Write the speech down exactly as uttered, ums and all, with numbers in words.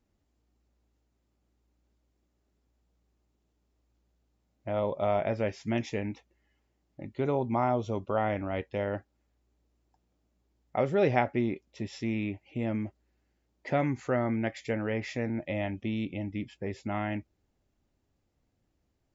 Now, uh, as I mentioned, good old Miles O'Brien right there. I was really happy to see him come from Next Generation and be in Deep Space Nine.